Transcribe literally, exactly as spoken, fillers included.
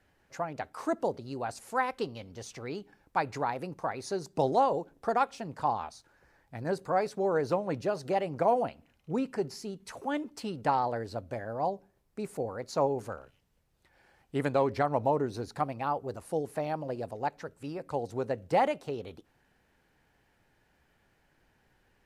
trying to cripple the U S fracking industry by driving prices below production costs. And this price war is only just getting going. We could see twenty dollars a barrel before it's over. Even though General Motors is coming out with a full family of electric vehicles with a dedicated